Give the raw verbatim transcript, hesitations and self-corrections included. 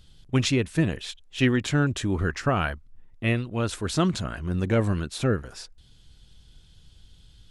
When she had finished, she returned to her tribe and was for some time in the government service.